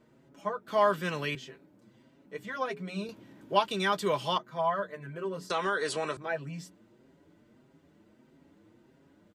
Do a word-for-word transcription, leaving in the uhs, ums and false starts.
Park car ventilation. If you're like me, walking out to a hot car in the middle of summer is one of my least